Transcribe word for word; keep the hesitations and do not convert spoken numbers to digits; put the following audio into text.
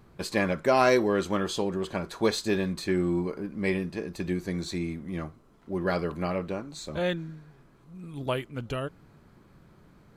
a stand-up guy, whereas Winter Soldier was kind of twisted into, made it to, to do things he, you know, would rather have not have done. So. And light in the dark.